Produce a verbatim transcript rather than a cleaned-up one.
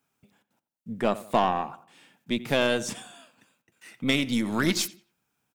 guffaw because made you reach